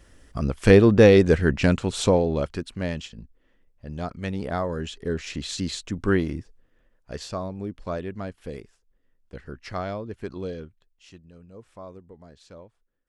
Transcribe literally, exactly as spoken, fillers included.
On the fatal day that her gentle soul left its mansion, and not many hours ere she ceased to breathe, I solemnly plighted my faith that her child, if it lived, should know no father but myself,